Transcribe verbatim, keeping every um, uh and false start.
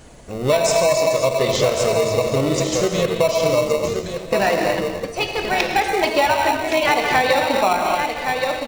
Let's toss it to update shot servers of the music trivia question of the trivia. Good idea. Take the break, press in the get up and sing at a karaoke bar. At a karaoke